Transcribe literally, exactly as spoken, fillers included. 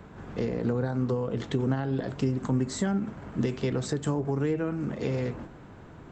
eh, logrando el tribunal adquirir convicción de que los hechos ocurrieron eh,